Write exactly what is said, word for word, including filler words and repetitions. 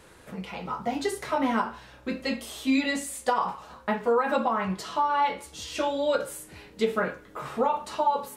from Kmart. They just come out with the cutest stuff. I'm forever buying tights, shorts, different crop tops.